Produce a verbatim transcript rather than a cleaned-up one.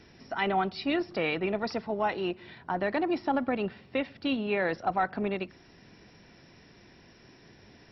I know on Tuesday, the University of Hawaii, uh, they're going to be celebrating fifty years of our community